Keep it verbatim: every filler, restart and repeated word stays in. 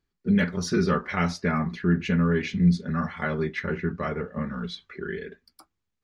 The necklaces are passed down through generations and are highly treasured by their owners, period.